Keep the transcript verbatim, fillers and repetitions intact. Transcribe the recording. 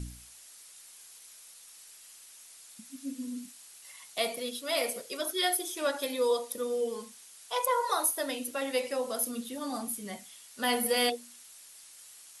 É triste mesmo. E você já assistiu aquele outro... Esse é romance também, você pode ver que eu gosto muito de romance, né? Mas é